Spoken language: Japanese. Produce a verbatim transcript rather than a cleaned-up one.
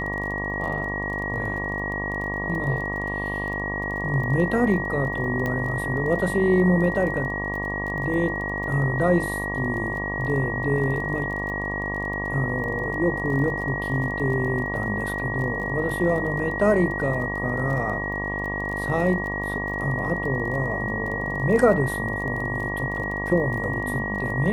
はい今、うん、メタリカと言われましたけど、私もメタリカであの大好きで、で、まあ、あのよくよく聞いてたんですけど、私はあのメタリカから最あのあとはあのメガデスの方にちょっと興味が移って、メ